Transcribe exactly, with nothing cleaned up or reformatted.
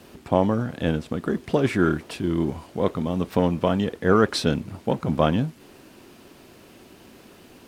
Palmer, and it's my great pleasure to welcome on the phone Vanya Erickson. Welcome, Vanya.